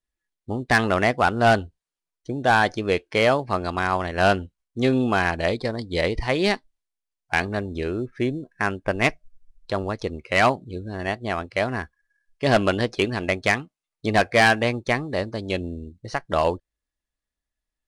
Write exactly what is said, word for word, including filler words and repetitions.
Muốn tăng độ nét của ảnh lên, chúng ta chỉ việc kéo phần Cà Mau này lên. Nhưng mà để cho nó dễ thấy á, bạn nên giữ phím Alternate trong quá trình kéo. Giữ Alternate nha, bạn kéo nè. Cái hình mình sẽ chuyển thành đen trắng. Nhưng thật ra đen trắng để chúng ta nhìn cái sắc độ.